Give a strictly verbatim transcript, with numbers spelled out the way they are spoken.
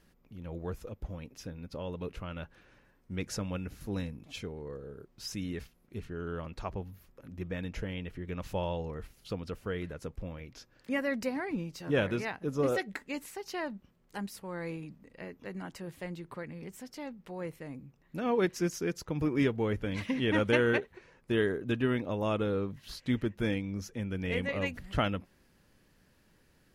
you know, worth a point, and it's all about trying to make someone flinch or see if, if you're on top of the abandoned train, if you're going to fall, or if someone's afraid, that's a point. Yeah, they're daring each other. Yeah, yeah. It's, a, it's, a, it's such a, I'm sorry, uh, not to offend you, Courtney, it's such a boy thing. No, it's it's it's completely a boy thing. You know, they're they're they're doing a lot of stupid things in the name they, of they, trying to